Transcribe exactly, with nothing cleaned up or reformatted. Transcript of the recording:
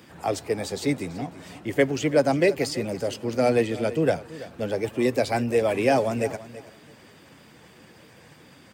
als que necessitin, no? I fer possible també que si en el transcurs de la legislatura doncs aquests projectes han de variar o han de